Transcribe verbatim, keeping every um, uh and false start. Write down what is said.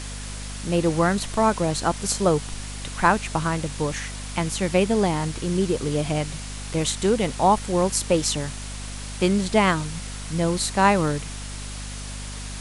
made a worm's progress up the slope to crouch behind a bush and survey the land immediately ahead. There stood an off-world spacer, fins down, nose skyward.